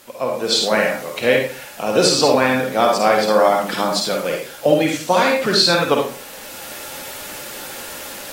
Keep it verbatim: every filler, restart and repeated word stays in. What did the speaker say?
of this land, okay? Uh, this is a land that God's eyes are on constantly. Only five percent of the